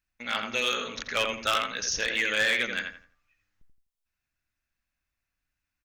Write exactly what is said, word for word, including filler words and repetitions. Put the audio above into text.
andere und glauben dann, es sei ihre eigene.